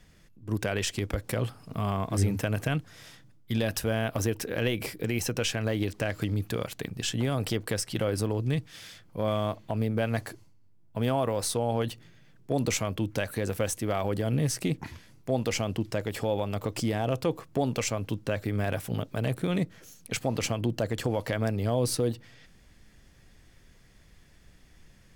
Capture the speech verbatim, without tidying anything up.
brutális képekkel a, az mm. interneten, illetve azért elég részletesen leírták, hogy mi történt. És egy olyan kép kezd kirajzolódni, amiben ami arról szól, hogy pontosan tudták, hogy ez a fesztivál hogyan néz ki, pontosan tudták, hogy hol vannak a kijáratok, pontosan tudták, hogy merre fognak menekülni, és pontosan tudták, hogy hova kell menni ahhoz, hogy